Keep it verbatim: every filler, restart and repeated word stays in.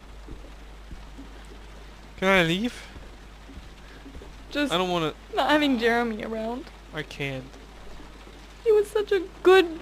Can I leave? Just I don't want to. Not having Jeremy around. I can't. He was such a good